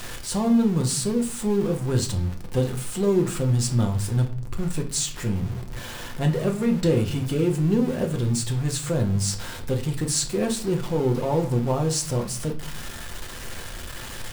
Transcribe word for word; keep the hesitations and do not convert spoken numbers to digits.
Solomon was so full of wisdom that it flowed from his mouth in a perfect stream, and every day he gave new evidence to his friends that he could scarcely hold all the wise thoughts that